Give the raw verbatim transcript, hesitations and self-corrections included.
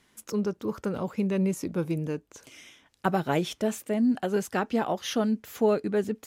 und dadurch dann auch Hindernisse überwindet. Aber reicht das denn? Also es gab ja auch schon vor über siebzig